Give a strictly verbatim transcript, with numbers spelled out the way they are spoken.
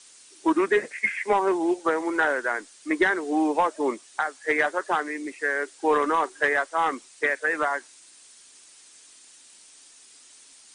حدود شش ماه حقوق بهمون ندادن. میگن حقوقاتون از هیئت‌ها تامین میشه، کرونا هیئت‌ها هم هیئت‌های